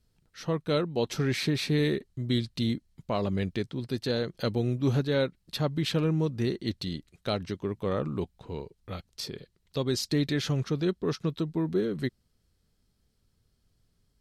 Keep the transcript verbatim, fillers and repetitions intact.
সরকার বছরের শেষে বিলটি পার্লামেন্টে তুলতে চায় এবং দুই হাজার ছাব্বিশ সালের মধ্যে এটি কার্যকর করার লক্ষ্য রাখছে। তবে স্টেটের সংসদে প্রশ্নোত্তর পূর্বে